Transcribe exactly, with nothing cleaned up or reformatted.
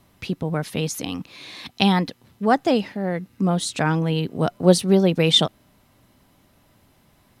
people were facing. And what they heard most strongly w- was really racial